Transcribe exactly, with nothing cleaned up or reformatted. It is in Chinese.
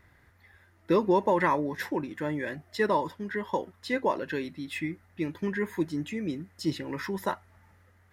德国爆炸物处理专员接到通知后接管了这一地区，并通知附近居民进行了疏散。